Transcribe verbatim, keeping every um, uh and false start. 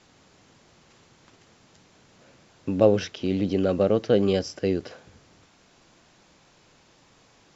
Бабушки и люди наоборот не отстают.